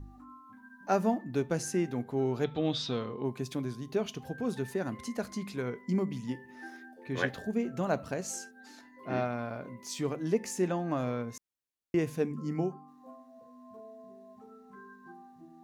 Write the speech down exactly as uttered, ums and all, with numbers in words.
Avant de passer donc aux réponses, heu, aux questions des auditeurs, je te propose de faire un petit article immobilier que j'ai Ouais. trouvé dans la presse, Mmh. heu, sur l'excellent, heu, C F M Immo.